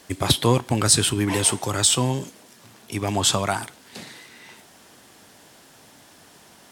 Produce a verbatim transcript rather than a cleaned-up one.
Mi pastor, póngase su Biblia a su corazón y vamos a orar.